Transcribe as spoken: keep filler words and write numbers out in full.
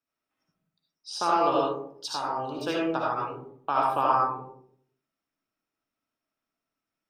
沙律、茶碗蒸蛋、白飯